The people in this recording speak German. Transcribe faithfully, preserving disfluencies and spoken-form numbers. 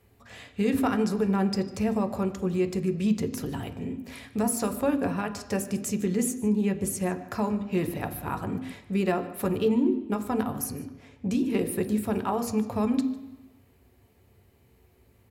Hilfe an sogenannte terrorkontrollierte Gebiete zu leiten, was zur Folge hat, dass die Zivilisten hier bisher kaum Hilfe erfahren, weder von innen noch von außen. Die Hilfe, die von außen kommt,